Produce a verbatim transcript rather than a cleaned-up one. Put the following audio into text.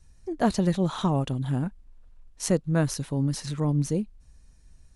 "Isn't that a little hard on her?" said merciful Missus Romsey.